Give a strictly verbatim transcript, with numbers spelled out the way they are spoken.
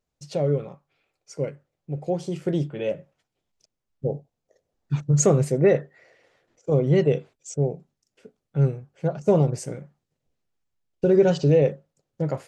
しちゃうような、すごい、もうコーヒーフリークで、もう、そうなんですよ。で、そう、家で、そう、ふうん、ふらそうなんですよね。一人暮らしで、なんか